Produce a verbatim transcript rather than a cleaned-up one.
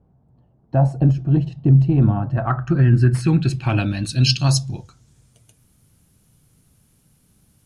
Das entspricht dem Thema der aktuellen Sitzung des Parlaments in Straßburg.